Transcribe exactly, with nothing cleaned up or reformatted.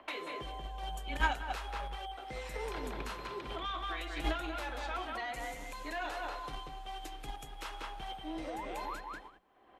Get up. Come on, Chris. You know you got a show today. Get up.